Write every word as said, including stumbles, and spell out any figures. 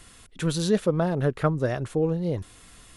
It was as if a man had come there and fallen in.